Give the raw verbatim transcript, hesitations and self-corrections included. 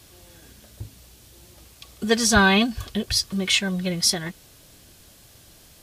the design. Oops, make sure I'm getting centered.